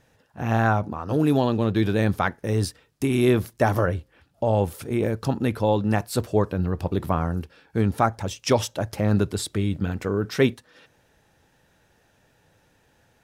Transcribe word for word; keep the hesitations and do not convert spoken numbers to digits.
Uh, and the only one I'm going to do today, in fact, is Dave Devery of a company called Net Support in the Republic of Ireland, who in fact has just attended the Speed Mentor Retreat.